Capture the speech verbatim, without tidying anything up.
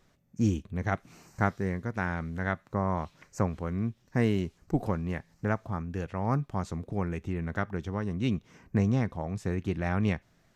อีกนะครับครับแต่ยังก็ตามนะครับก็ส่งผลให้ผู้คนเนี่ยได้รับความเดือดร้อนพอสมควรเลยทีเดียวนะครับโดยเฉพาะอย่างยิ่งในแง่ของเศรษฐกิจแล้วเนี่ย